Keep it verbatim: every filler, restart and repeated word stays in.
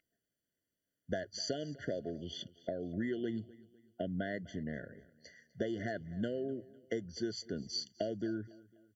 that some troubles are really imaginary. They have no existence other